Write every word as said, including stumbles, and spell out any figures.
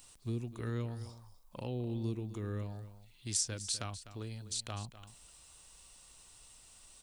"Little girl, oh, little girl," he said softly and stopped.